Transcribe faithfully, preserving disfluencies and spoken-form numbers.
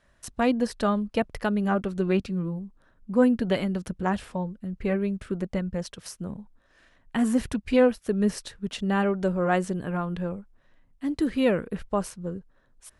Despite the storm kept coming out of the waiting room, going to the end of the platform and peering through the tempest of snow, as if to pierce the mist which narrowed the horizon around her, and to hear, if possible,